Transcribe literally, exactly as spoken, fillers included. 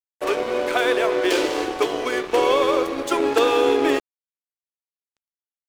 分开两边，都为梦中的